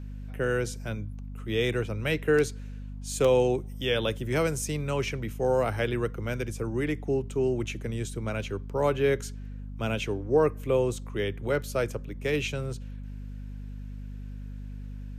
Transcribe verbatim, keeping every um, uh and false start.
and creators and makers. So yeah, like if you haven't seen Notion before, I highly recommend it. It's a really cool tool which you can use to manage your projects, manage your workflows, create websites, applications.